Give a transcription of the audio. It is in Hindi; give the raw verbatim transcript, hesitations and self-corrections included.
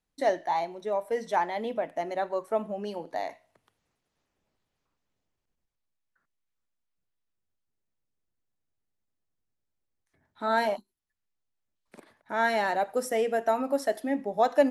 चलता है, मुझे ऑफिस जाना नहीं पड़ता है, मेरा वर्क फ्रॉम होम ही होता है। हाँ हाँ यार, आपको सही बताऊं, मेरे को सच में बहुत